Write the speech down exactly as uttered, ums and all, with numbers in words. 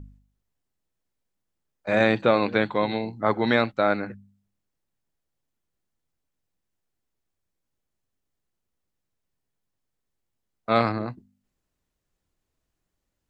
É, então não tem como argumentar, né? Aham.